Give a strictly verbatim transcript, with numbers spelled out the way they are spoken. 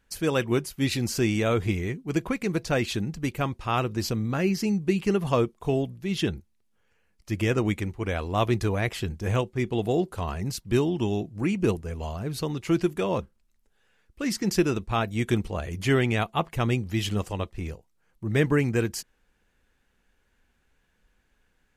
It's Phil Edwards, Vision C E O here, with a quick invitation to become part of this amazing beacon of hope called Vision. Together we can put our love into action to help people of all kinds build or rebuild their lives on the truth of God. Please consider the part you can play during our upcoming Vision-a-thon appeal, remembering that it's